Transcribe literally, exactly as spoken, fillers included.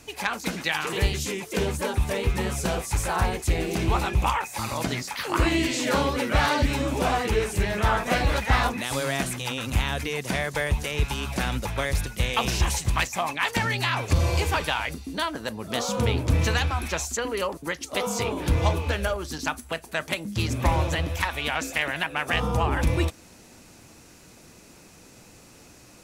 Counting down. Today she feels the faintness of society. What a barf on all these crimes. We only value what is in our bank account. Now we're asking, how did her birthday become the worst of days? Oh, shush, it's my song. I'm airing out. If I died, none of them would miss me. To them, I'm just silly old rich Bitsy. Hold their noses up with their pinkies, prawns, and caviar staring at my red bar. We